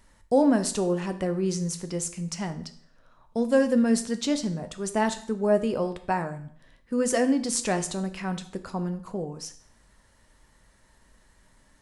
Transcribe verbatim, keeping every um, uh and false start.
Almost all had their reasons for discontent, although the most legitimate was that of the worthy old baron, who was only distressed on account of the common cause.